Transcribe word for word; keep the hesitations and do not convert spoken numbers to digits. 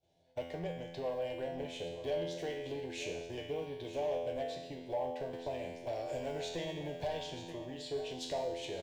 A commitment to our land-grant mission, demonstrated leadership, the ability to develop and execute long-term plans, uh, an understanding and passion for research and scholarship.